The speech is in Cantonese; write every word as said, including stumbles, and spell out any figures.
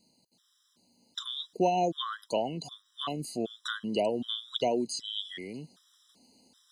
瓜灣港台灣附近有無幼稚園？